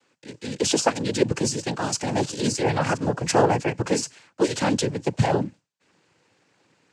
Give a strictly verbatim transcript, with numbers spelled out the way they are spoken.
it's just something you do because you think, oh, it's going to make it easier and I have more control over it, because what you're trying to do with the pill